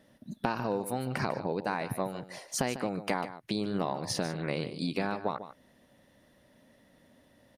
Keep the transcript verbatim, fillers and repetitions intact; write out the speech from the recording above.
八號風球好大風，西貢甲邊朗上嚟，而家橫